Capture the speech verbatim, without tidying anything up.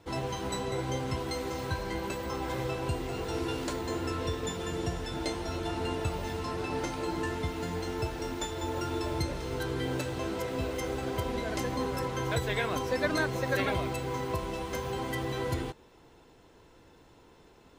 second mark second mark second mark